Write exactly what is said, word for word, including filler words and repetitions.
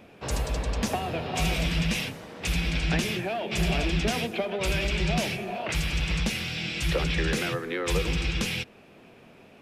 Father, I need help. I'm in terrible trouble and I need help. Don't you remember when you were little?